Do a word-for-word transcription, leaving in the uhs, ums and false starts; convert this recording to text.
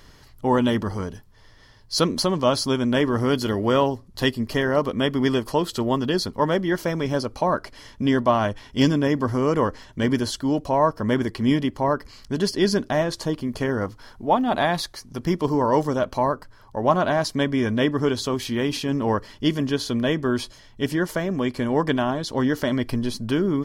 or a neighborhood. Some some of us live in neighborhoods that are well taken care of, but maybe we live close to one that isn't. Or maybe your family has a park nearby in the neighborhood, or maybe the school park, or maybe the community park that just isn't as taken care of. Why not ask the people who are over that park, or why not ask maybe a neighborhood association, or even just some neighbors, if your family can organize, or your family can just do